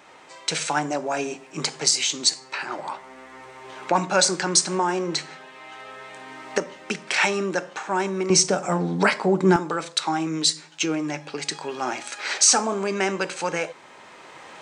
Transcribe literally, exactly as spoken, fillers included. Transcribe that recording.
to find their way into positions of power. One person comes to mind that became the Prime Minister a record number of times during their political life. Someone remembered for their